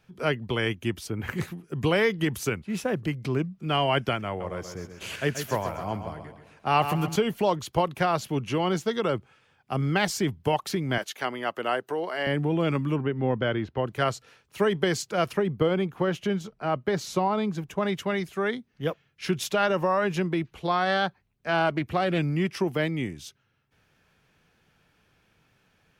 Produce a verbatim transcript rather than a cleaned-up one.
Uh, Blair Gibson. Blair Gibson. Did you say Big Glib? No, I don't know what oh, I said. said. It's, it's Friday. Friday. I'm bugging. Uh, from um, the Two Flogs podcast will join us. They've got a, a massive boxing match coming up in April, and we'll learn a little bit more about his podcast. Three best, uh, three burning questions. Uh, best signings of twenty twenty-three. Yep. Should State of Origin be player uh, be played in neutral venues?